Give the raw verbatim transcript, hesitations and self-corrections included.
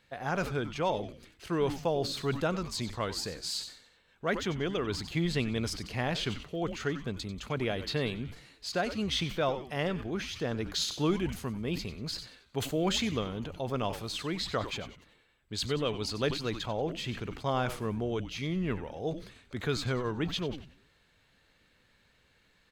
out of her job through a false redundancy process. Rachel Miller is accusing Minister Cash of poor treatment in twenty eighteen, stating she felt ambushed and excluded from meetings before she learned of an office restructure. Miz Miller was allegedly told she could apply for a more junior role because her original